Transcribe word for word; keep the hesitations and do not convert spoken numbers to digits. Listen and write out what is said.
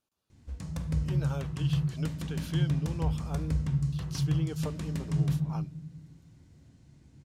Inhaltlich knüpft der Film nur noch an "Die Zwillinge von Immenhof" an.